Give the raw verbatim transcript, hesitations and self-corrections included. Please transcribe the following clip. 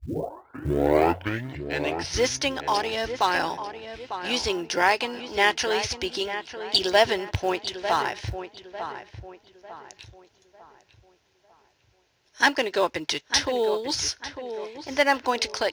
An existing audio file using Dragon Naturally Speaking eleven point five. I'm going to go up into Tools, and then I'm going to click